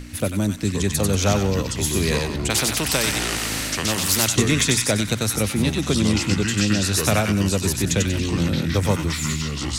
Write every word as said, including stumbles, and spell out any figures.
fragmenty, gdzie co leżało, opisuje. Czasem tutaj no, w znacznie większej skali katastrofy nie tylko nie mieliśmy do czynienia ze starannym zabezpieczeniem dowodów